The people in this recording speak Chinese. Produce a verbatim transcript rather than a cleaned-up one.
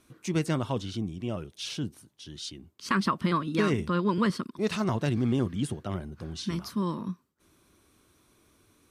具备这样的好奇心，你一定要有赤子之心，像小朋友一样都会问为什么，因为他脑袋里面没有理所当然的东西嘛。没错。